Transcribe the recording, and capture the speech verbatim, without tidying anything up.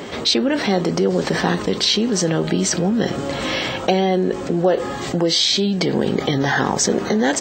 she would have had to deal with the fact that she was an obese woman. And what was she doing in the house? And, and that's